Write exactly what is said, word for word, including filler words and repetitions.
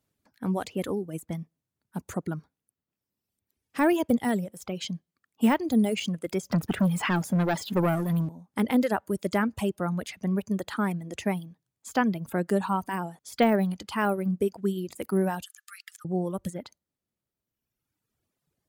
and what he had always been, a problem. Harry had been early at the station. He hadn't a notion of the distance between his house and the rest of the world anymore, and ended up with the damp paper on which had been written the time in the train, standing for a good half hour, staring at a towering big weed that grew out of the brick of the wall opposite.